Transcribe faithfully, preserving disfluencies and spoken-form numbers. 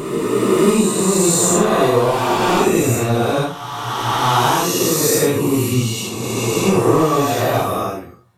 século vinte,